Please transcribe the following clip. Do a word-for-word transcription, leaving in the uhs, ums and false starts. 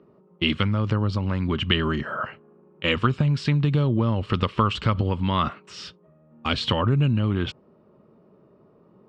Even though there was a language barrier, everything seemed to go well for the first couple of months. I started to notice